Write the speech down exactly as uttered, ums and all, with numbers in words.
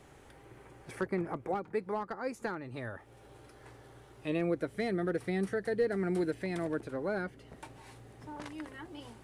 There's freaking a block, big block of ice down in here. And then with the fan, remember the fan trick I did? I'm going to move the fan over to the left. It's all you, not me.